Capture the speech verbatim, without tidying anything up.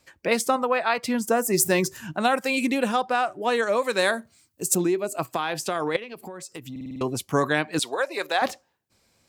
based on the way iTunes does these things. Another thing you can do to help out while you're over there is to leave us a five-star rating. Of course, if you feel this program is worthy of that,